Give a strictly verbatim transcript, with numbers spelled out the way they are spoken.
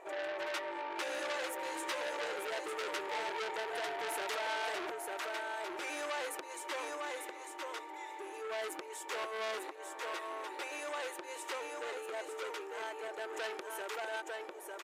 I'm trying to survive, trying to survive.